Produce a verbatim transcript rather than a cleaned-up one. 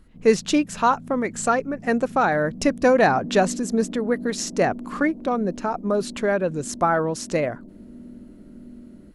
His cheeks hot from excitement and the fire, tiptoed out just as Mister Wicker's step creaked on the topmost tread of the spiral stair.